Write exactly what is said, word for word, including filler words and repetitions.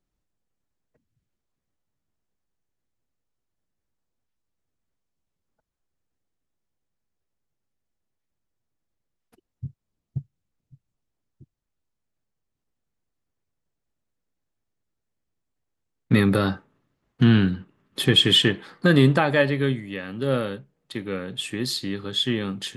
明白。嗯，确实是。那您大概这个语言的这个学习和适应持